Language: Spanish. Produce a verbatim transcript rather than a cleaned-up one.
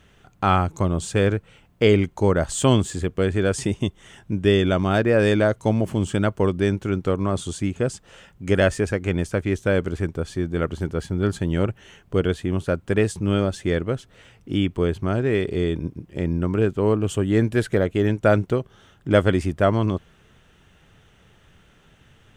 a conocer el corazón, si se puede decir así, de la madre Adela, cómo funciona por dentro en torno a sus hijas, gracias a que en esta fiesta de presentación de la presentación del Señor, pues recibimos a tres nuevas siervas. Y pues madre, en, en nombre de todos los oyentes que la quieren tanto, la felicitamos.